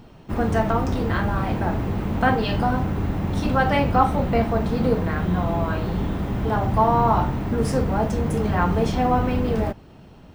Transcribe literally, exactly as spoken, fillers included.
คนจะต้องกินอะไรแบบตอนนี้ก็คิดว่าตัวเองก็คงเป็นคนที่ดื่มน้ำน้อยแล้วก็รู้สึกว่าจริงๆแล้วไม่ใช่ว่าไม่มีเวลา